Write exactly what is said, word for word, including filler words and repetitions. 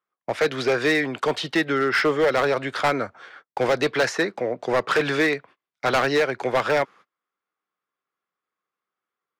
En fait, vous avez une quantité de cheveux à l'arrière du crâne qu'on va déplacer, qu'on, qu'on va prélever à l'arrière et qu'on va ré